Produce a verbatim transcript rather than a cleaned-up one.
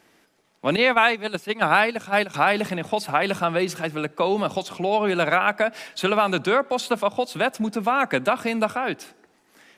Wanneer wij willen zingen, heilig, heilig, heilig, en in Gods heilige aanwezigheid willen komen en Gods glorie willen raken, zullen we aan de deurposten van Gods wet moeten waken, dag in dag uit.